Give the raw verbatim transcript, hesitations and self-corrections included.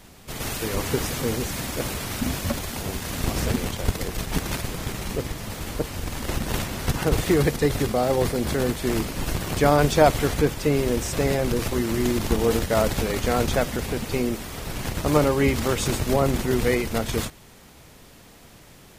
See all those things. I'll send you a check later. If you would take your Bibles and turn to John chapter fifteen and stand as we read the Word of God today. John chapter fifteen. I'm going to read verses one through eight, not just